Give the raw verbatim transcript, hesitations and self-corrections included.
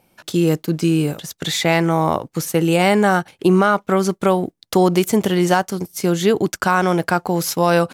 ki je tudi razpršeno poseljena, ima pravzaprav to decentralizacijo že vtkano nekako v svojo